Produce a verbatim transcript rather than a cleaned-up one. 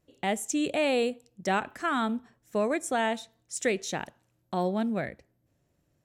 sta.com forward slash straight shot, all one word.